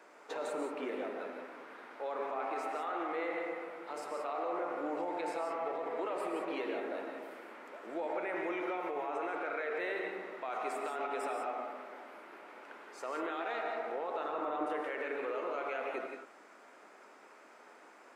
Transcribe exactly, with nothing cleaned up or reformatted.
अच्छा सलूक किया जाता है। और पाकिस्तान में अस्पतालों में बूढ़ों के साथ बहुत बुरा सलूक किया जाता है। वो अपने मुल्क का मुवाजना कर रहे थे पाकिस्तान के साथ। समझ में आ रहा है? बहुत आराम आराम से ठहर ठहर के बता दो ताकि आप कितनी